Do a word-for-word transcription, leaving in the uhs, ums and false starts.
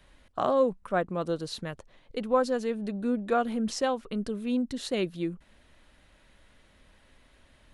"Oh," cried Mother De Smet, "it was as if the good God himself intervened to save you."